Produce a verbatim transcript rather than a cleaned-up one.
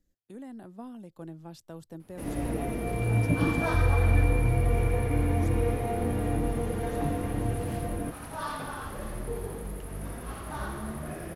Ylen vaalikonevastausten perusteella